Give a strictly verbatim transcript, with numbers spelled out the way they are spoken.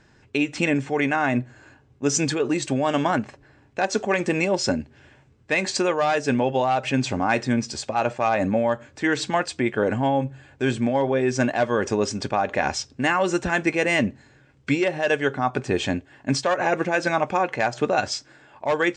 eighteen and forty-nine listen to at least one a month. That's according to Nielsen. Thanks to the rise in mobile options from iTunes to Spotify and more to your smart speaker at home, there's more ways than ever to listen to podcasts. Now is the time to get in. Be ahead of your competition and start advertising on a podcast with us. Our rates